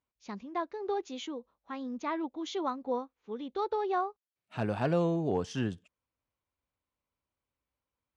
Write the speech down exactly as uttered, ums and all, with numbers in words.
想听到更多集数，欢迎加入故事王国，福利多多哟。Hello Hello， 我是